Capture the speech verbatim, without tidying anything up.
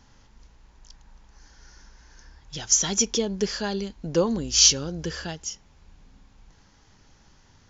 я в садике отдыхали дома еще отдыхать